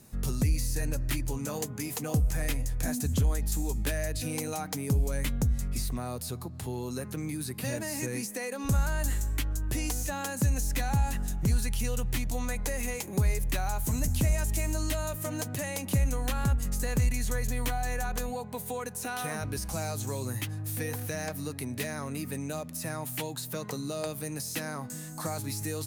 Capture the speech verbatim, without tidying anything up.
Police and the people, no beef, no pain. Passed the joint to a badge, he ain't locked me away. He smiled, took a pull, let the music have it say. Hippie state of mind, peace signs in the sky. Music heal the people, make the hate wave die. From the chaos came the love, from the pain came the rhyme. Steadities raised me right, I've been woke before the time. Cannabis clouds rolling, Fifth Ave looking down. Even uptown folks felt the love in the sound. Crosby, Stills